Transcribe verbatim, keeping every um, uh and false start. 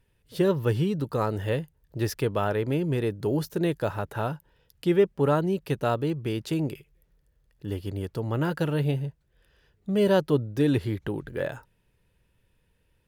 यह वही दुकान है जिसके बारे में मेरे दोस्त ने कहा था कि वे पुरानी किताबें बेचेंगे, लेकिन ये तो मना कर रहे हैं। मेरा तो दिल ही टूट गया।